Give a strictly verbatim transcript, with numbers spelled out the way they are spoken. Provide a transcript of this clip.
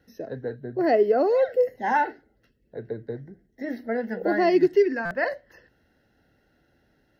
Och här är jag. Ja. Du spelar inte bra. Och här är Gustav Landet.